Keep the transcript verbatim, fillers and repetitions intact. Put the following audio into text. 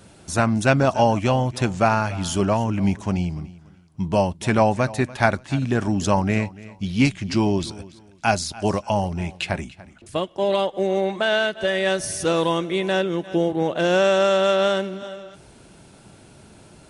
زمزم آیات وحی زلال می کنیم، با تلاوت ترتیل روزانه یک جزء از قرآن کریم. فقرؤوا ما تيسر من القرآن،